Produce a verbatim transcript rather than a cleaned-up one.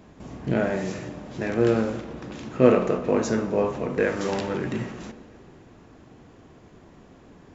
I never heard of the poison ball for damn long already